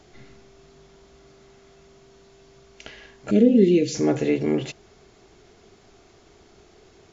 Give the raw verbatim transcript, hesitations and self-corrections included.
Король Лев смотреть мультик.